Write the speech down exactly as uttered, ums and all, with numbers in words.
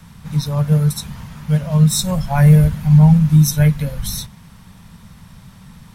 His orders were also heard among these writers.